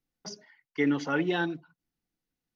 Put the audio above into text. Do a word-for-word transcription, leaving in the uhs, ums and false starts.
que nos habían